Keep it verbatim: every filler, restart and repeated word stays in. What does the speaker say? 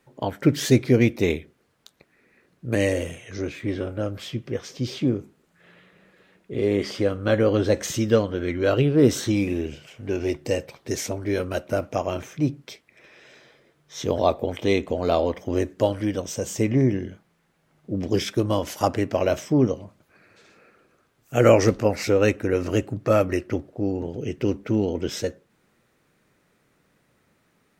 en toute sécurité. Mais je suis un homme superstitieux. Et si un malheureux accident devait lui arriver, s'il devait être descendu un matin par un flic, si on racontait qu'on l'a retrouvé pendu dans sa cellule, ou brusquement frappé par la foudre, alors je penserais que le vrai coupable est au cours, est autour de cette